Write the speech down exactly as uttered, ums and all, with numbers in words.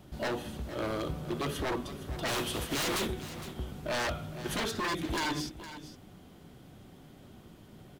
of uh, the different types of learning. Uh, the first link is